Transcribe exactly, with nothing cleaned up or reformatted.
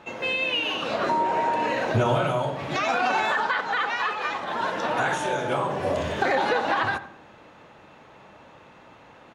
No, I don't. Actually, I don't.